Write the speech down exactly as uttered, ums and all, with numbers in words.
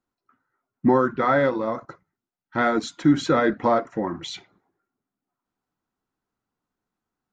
Mordialloc has two side platforms.